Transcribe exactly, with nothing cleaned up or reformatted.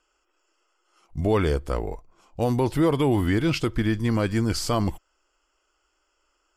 Более того, он был твердо уверен, что перед ним один из самых